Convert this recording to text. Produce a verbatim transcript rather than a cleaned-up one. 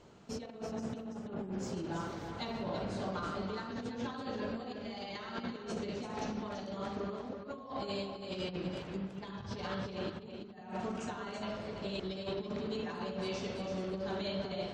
sia questa spinta propulsiva. Ecco, insomma, il bilancio sociale per noi è anche rispecchiare un po' del nostro lavoro e darci anche per rafforzare le opportunità che invece poi volutamente